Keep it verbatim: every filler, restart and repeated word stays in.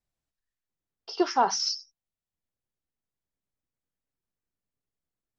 que que eu faço?